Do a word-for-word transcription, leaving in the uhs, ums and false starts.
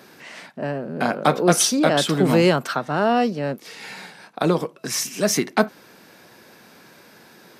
euh, Ab- aussi absolument. À trouver un travail. Alors là, c'est